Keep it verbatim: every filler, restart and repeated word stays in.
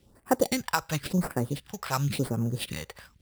hat er ein abwechslungsreiches Programm zusammengestellt